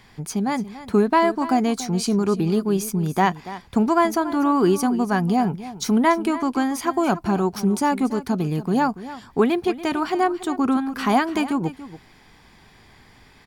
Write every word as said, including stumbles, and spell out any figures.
않지만 돌발 구간을 중심으로 밀리고 있습니다. 동부간선도로 의정부 방향 중랑교 부근 사고 여파로 군자교부터 밀리고요. 올림픽대로 하남 쪽으로는 가양대교 목